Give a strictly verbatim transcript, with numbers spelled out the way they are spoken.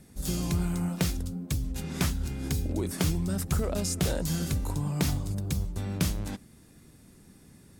The world with whom I've crossed and have quarreled.